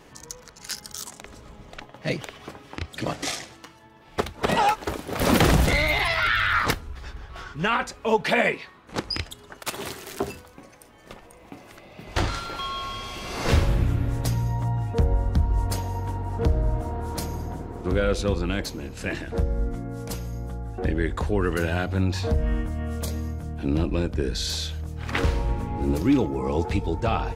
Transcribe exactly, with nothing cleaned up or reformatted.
Hey, come on. Not okay. We got ourselves an X-Men fan. Maybe a quarter of it happened, and not like this. In the real world, people die.